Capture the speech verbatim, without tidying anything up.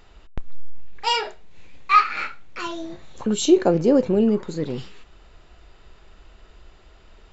включи как делать мыльные пузыри